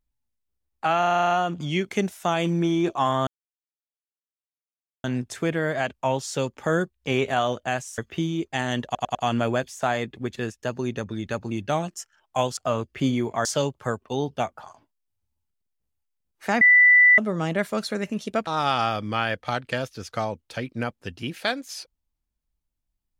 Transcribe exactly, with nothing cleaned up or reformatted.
Um, you can find me on on Twitter at AlsoPerp, A L S P, and on my website, which is w w w dot also purple dot com. Fab. Remind our folks where they can keep up. Uh, my podcast is called Tighten Up the Defense.